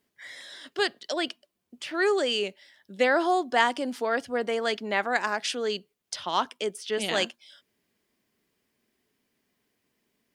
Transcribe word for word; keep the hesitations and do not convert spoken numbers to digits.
But, like, truly, their whole back and forth where they, like, never actually talk, it's just, yeah. like